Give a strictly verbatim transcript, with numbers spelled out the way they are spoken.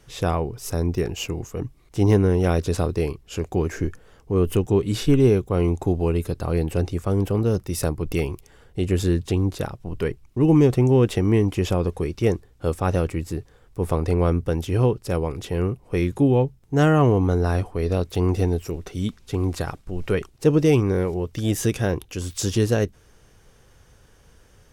下午三点十五分。今天呢要来介绍的电影是过去我有做过一系列关于库伯利克导演专题放映中的第三部电影，也就是金甲部队。如果没有听过前面介绍的鬼店和发条橘子，不妨听完本集后再往前回顾哦。那让我们来回到今天的主题，金甲部队。这部电影呢，我第一次看就是直接在